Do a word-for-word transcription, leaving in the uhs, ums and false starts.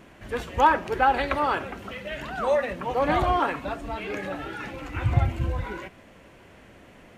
Just run without hanging on. Jordan, don't hang on. That's what I'm doing now. I'm running for you.